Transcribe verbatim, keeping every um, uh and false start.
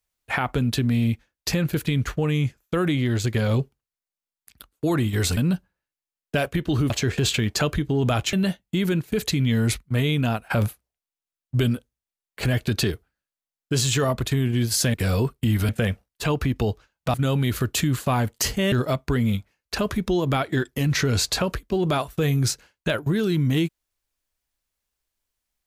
happened to me ten, fifteen, twenty, thirty years ago, forty years ago, that people who watch your history, tell people about you, even fifteen years may not have been connected to. This is your opportunity to do the same. Go, even thing. Tell people about know me for two, five, ten, your upbringing. Tell people about your interests. Tell people about things that really make